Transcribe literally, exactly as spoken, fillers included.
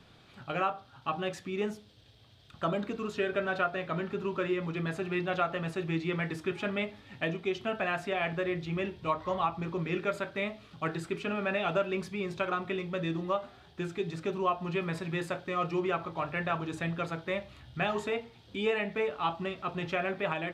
अगर आप अपना एक्सपीरियंस कमेंट के थ्रू शेयर करना चाहते हैं, कमेंट के थ्रू करिए, मुझे मैसेज भेजना चाहते हैं मैसेज भेजिए। मैं डिस्क्रिप्शन में educational Panacea at the rate ji mail dot com आप मेरे को मेल कर सकते हैं, और डिस्क्रिप्शन में मैंने अदर लिंक्स भी इंस्टाग्राम के लिंक में दे दूंगा जिसके जिसके थ्रू आप मुझे मैसेज भेज सकते हैं, और जो भी आपका कंटेंट है आप मुझे सेंड कर सकते हैं। मैं उसे ईयर एंड पे आपने अपने चैनल पे हाईलाइट